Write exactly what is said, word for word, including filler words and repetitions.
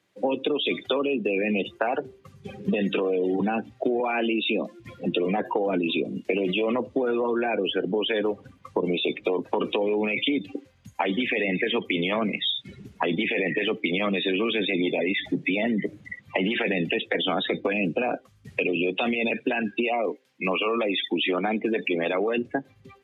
otros sectores deben estar dentro de una coalición, dentro de una coalición. Pero yo no puedo hablar o ser vocero por mi sector, por todo un equipo. Hay diferentes opiniones, hay diferentes opiniones, eso se seguirá discutiendo. Hay diferentes personas que pueden entrar, pero yo también he planteado no solo la discusión antes de primera vuelta,